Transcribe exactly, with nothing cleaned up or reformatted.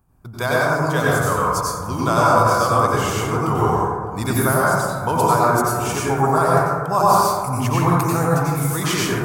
Dad from Gemstones, Blue Nile has something to ship the door. Need it fast? Most items can ship overnight. Plus, enjoy guaranteed free shipping.